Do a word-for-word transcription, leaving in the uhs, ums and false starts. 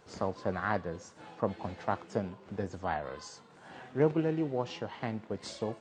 yourself and others from contracting this virus. Regularly wash your hand with soap